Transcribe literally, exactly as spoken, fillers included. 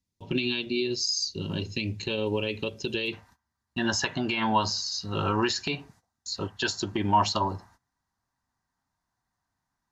opening ideas. Uh, I think uh, what I got today in the second game was uh, risky, so just to be more solid.